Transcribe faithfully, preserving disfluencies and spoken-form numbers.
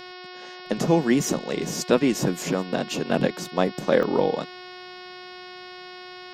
Until recently, studies have shown that genetics might play a role in